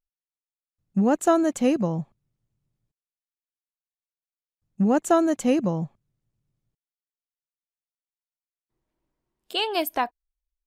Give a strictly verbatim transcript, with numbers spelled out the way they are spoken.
What's on the table? What's on the table? ¿Quién está?